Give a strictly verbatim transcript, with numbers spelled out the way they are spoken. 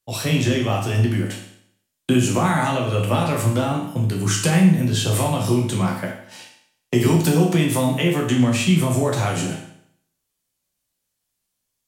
al geen zeewater in de buurt. Dus waar halen we dat water vandaan om de woestijn en de savanne groen te maken? Ik roep de hulp in van Evert Dumarcy van Voorthuizen.